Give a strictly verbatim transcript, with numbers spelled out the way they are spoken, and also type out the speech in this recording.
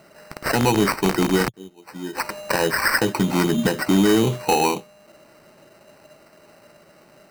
Some of us put the rest over here as secondary material for